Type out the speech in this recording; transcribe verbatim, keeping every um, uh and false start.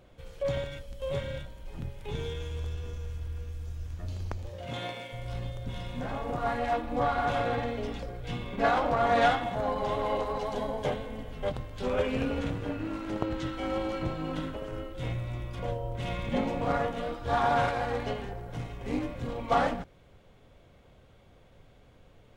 Now I am wise, now I am home for you. You are the light into my